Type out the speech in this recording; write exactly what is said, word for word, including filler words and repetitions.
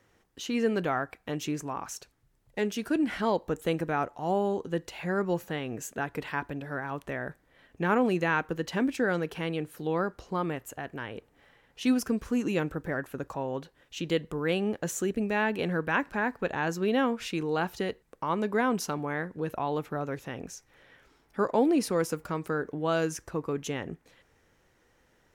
She's in the dark and she's lost. And she couldn't help but think about all the terrible things that could happen to her out there. Not only that, but the temperature on the canyon floor plummets at night. She was completely unprepared for the cold. She did bring a sleeping bag in her backpack, but as we know, she left it on the ground somewhere with all of her other things. Her only source of comfort was Coco Gin.